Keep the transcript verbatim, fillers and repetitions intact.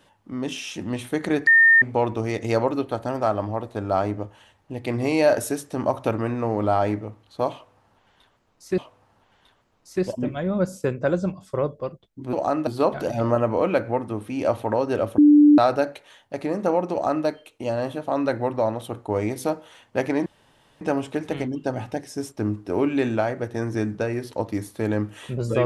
مش مش فكرة. برضه هي هي برضه بتعتمد على مهارة اللعيبة، لكن هي سيستم أكتر منه لعيبة، صح؟ سي- يعني سيستم ايوه، بس انت لازم افراد برضو. عندك بالظبط، يعني ما يعني أنا بقول لك برضه في أفراد، الأفراد بتاعتك، لكن أنت برضه عندك، يعني أنا شايف عندك برضه عناصر كويسة، لكن أنت انت مشكلتك ان مم. انت محتاج سيستم تقول للعيبه تنزل، ده يسقط يستلم، ده بالظبط.